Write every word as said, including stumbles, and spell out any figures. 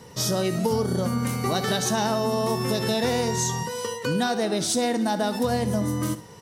Soy burro o atrasado, ¿qué querés? No debe ser nada bueno.